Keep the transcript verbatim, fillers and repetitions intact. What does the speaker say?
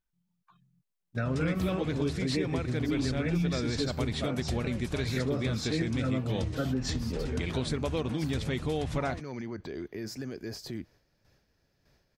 Reclamo de justicia marca aniversario de la desaparición de cuarenta y tres estudiantes en México. El conservador Núñez Feijóo fra...